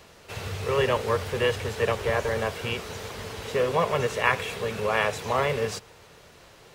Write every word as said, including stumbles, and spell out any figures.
really don't work for this because they don't gather enough heat. So you want one that's actually glass. Mine is